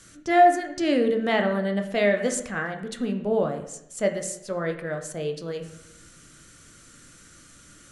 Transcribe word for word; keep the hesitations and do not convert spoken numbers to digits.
"Doesn't do to meddle in an affair of this kind between boys," said the Story Girl sagely.